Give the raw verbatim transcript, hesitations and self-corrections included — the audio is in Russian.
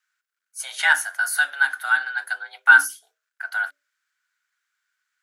Сейчас это особенно актуально накануне Пасхи, которая